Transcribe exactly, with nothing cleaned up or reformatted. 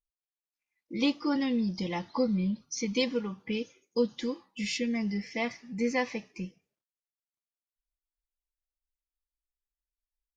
L'économie de la commune s'est développée autour du chemin de fer désaffecté.